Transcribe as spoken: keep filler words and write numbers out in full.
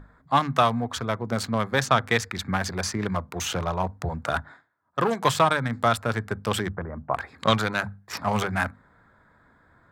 antaumuksella, kuten sanoin, Vesa Keskismäisillä silmäpusseilla loppuun tämä runkosarja, niin päästään sitten tosipelien pariin. On se nätti. On se nätti.